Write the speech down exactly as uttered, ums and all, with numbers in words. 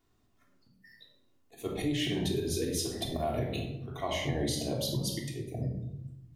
If a patient is asymptomatic, precautionary steps must be taken.